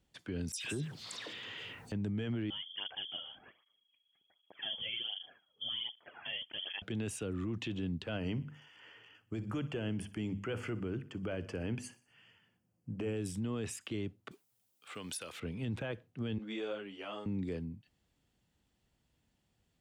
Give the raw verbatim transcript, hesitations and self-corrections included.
experiences, and the memory happiness are rooted in time, with good times being preferable to bad times. There's no escape from suffering. In fact, when we are young and